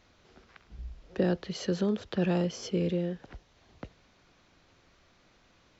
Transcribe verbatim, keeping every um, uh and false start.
пятый сезон вторая серия